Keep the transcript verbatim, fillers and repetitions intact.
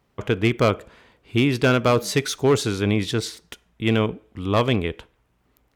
Doctor Deepak, he's done about six courses and he's just, you know, loving it.